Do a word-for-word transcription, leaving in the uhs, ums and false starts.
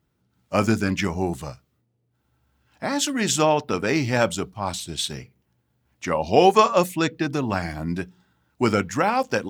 other than Jehovah. As a result of Ahab's apostasy, Jehovah afflicted the land with a drought that